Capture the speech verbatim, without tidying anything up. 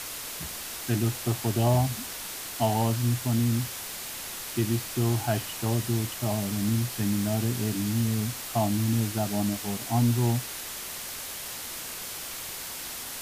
به لطف خدا آغاز می‌کنیم دویست و هشتاد و چهارمین سمینار علمی کانون زبان قرآن رو